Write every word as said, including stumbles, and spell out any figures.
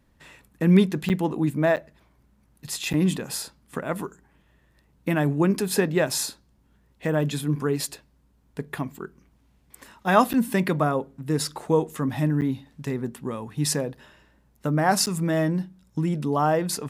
and meet the people that we've met, it's changed us forever. And I wouldn't have said yes had I just embraced the comfort. I often think about this quote from Henry David Thoreau. He said, "The mass of men lead lives of